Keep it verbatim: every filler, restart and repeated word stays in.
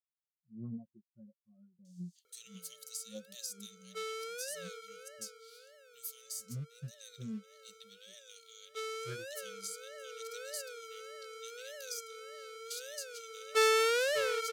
Lunatic credit card and Pero man faktiskt är bästa möjligheten för att nu fanns det inte längre individuella öden. Det fanns en kollektiv historia, nämligen bästa och känslor som därefter.